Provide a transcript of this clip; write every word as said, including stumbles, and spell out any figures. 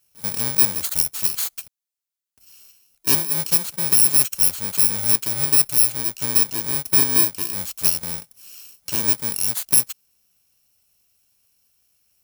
und Ungerechtigkeit fest. In umkämpften Gazastreifen können heute Hunderttausende Kinder gegen Polio geimpft werden, predigen einst